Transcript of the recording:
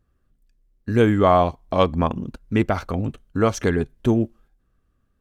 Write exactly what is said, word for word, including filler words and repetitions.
le U A R augmente. Mais par contre, lorsque le taux